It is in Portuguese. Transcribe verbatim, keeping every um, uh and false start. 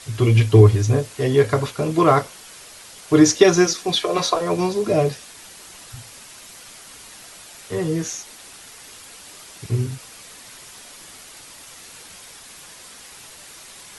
estrutura de torres, né? E aí acaba ficando buraco. Por isso que às vezes funciona só em alguns lugares. É isso. Hum.